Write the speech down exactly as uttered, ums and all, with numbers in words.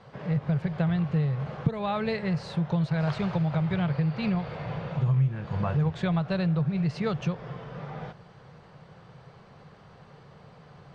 Es perfectamente probable, es su consagración como campeón argentino. Domina el combate. De boxeo amateur en dos mil dieciocho.